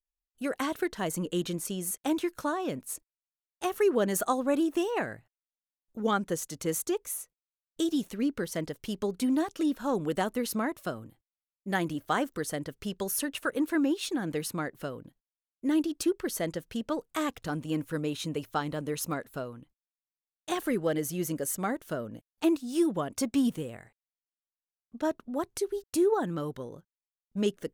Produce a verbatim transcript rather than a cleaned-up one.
your advertising agencies, and your clients. Everyone is already there. Want the statistics? eighty-three percent of people do not leave home without their smartphone. ninety-five percent of people search for information on their smartphone. ninety-two percent of people act on the information they find on their smartphone. Everyone is using a smartphone, and you want to be there. But what do we do on mobile? Make the